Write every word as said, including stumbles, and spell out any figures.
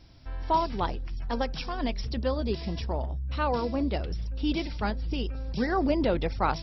fog lights, electronic stability control, power windows, heated front seats, rear window defroster.